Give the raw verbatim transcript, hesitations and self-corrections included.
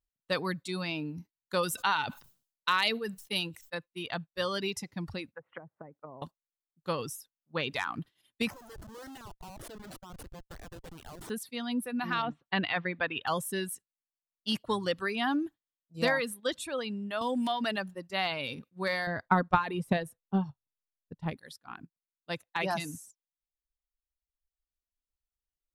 that we're doing goes up, I would think that the ability to complete the stress cycle goes way down. Because we're now also responsible for everybody else's feelings in the mm. house and everybody else's equilibrium. Yeah. There is literally no moment of the day where our body says, oh, the tiger's gone. Like I yes. can.